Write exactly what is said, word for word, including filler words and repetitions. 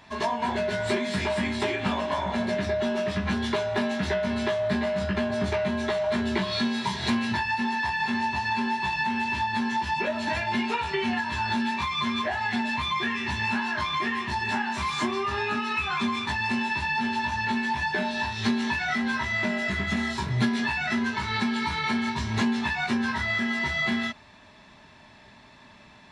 Sí, sí, sí, sí, no, no.